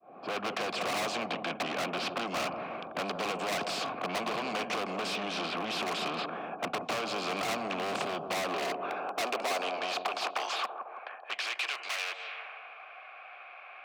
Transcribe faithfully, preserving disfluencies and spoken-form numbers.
He advocates for housing dignity under SPUMA and the Bill of Rights. The Mangaung Metro misuses resources and proposes an unlawful bylaw undermining these principles.